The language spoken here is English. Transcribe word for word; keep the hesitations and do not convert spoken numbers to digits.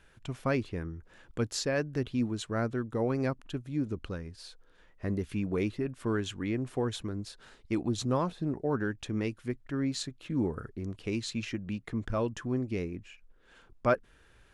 to fight him, but said that he was rather going up to view the place, and if he waited for his reinforcements, it was not in order to make victory secure in case he should be compelled to engage, but